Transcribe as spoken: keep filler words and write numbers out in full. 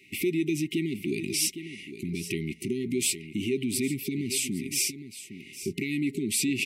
feridas e queimaduras, combater micróbios e reduzir inflamações. O Prime consiste